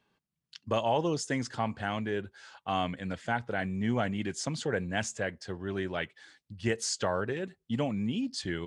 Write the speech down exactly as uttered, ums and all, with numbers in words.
But all those things compounded um, in the fact that I knew I needed some sort of nest egg to really like get started. You don't need to,